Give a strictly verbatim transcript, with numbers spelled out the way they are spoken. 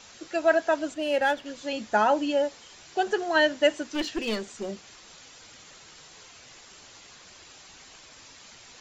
porque agora estavas em Erasmus em Itália. Conta-me lá dessa tua experiência.